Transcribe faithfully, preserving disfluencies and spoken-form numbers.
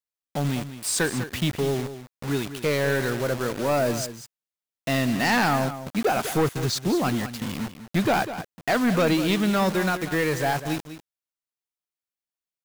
only certain people really cared or whatever it was. And now you got a fourth of the school on your team. You got everybody, even though they're not the greatest athlete,